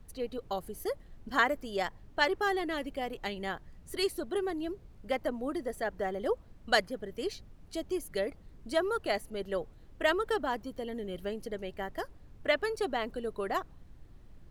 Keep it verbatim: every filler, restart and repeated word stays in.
administrative officer, భారతీయ పరిపాలనాధికారి అయిన శ్రీ సుబ్రహ్మణ్యం గత మూడు దశాబ్దాలలో మధ్యప్రదేశ్, ఛత్తీస్గఢ్, జమ్మూ కాశ్మీర్లో ప్రముఖ బాధ్యతలను నిర్వహించడమే కాక ప్రపంచ బ్యాంకులో కూడా